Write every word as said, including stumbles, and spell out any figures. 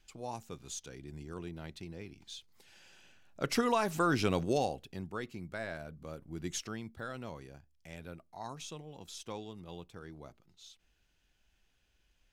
swath of the state in the early nineteen eighties. A true-life version of Walt in Breaking Bad, but with extreme paranoia and an arsenal of stolen military weapons.